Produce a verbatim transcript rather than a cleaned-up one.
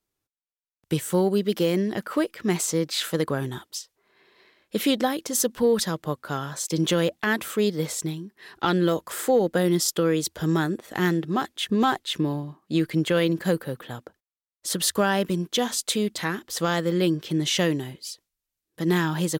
Before we begin, a quick message for the grown-ups. If you'd like to support our podcast, enjoy ad-free listening, unlock four bonus stories per month, and much, much more, you can join Coco Club. Subscribe in just two taps via the link in the show notes. But now, here's a